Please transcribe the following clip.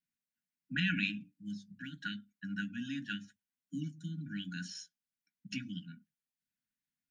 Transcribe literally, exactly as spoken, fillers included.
Mary was brought up in the village of Oulcombe Regis, Devon.